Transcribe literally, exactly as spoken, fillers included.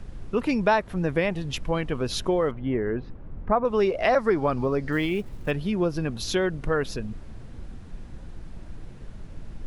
Looking back from the vantage point of a score of years, probably everyone will agree that he was an absurd person.